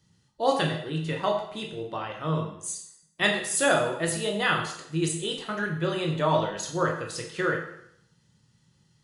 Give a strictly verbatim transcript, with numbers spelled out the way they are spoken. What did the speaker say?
ultimately to help people buy homes. And so, as he announced these eight hundred billion dollars worth of security.